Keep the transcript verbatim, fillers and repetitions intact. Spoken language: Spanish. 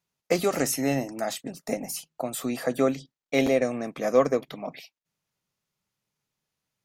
Ellos residen en Nashville, Tennessee, con su hija Jolie. Él era un empleador de automóvil.